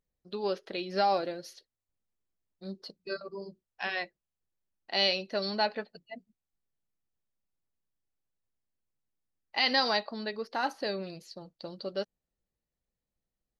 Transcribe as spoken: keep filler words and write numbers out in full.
duas, três horas. Então, é, é, então não dá pra fazer. É, não, é com degustação isso. Então todas.